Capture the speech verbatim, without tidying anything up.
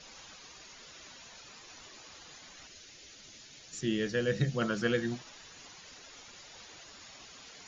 Sí, ese le, bueno, ese le digo.